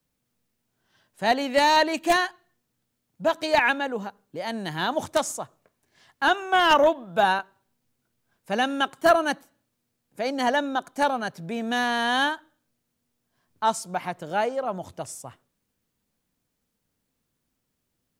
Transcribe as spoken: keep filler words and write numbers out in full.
فلذلك بقي عملها لأنها مختصة. أما رب فلما اقترنت فإنها لما اقترنت بما أصبحت غير مختصة.